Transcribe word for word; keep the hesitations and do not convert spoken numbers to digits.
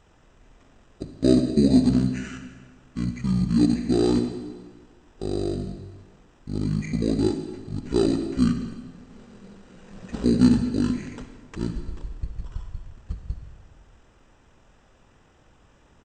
about a quarter of an inch into the other side. Um, I'm going to use some more of that metallic tape to hold it in place. Okay.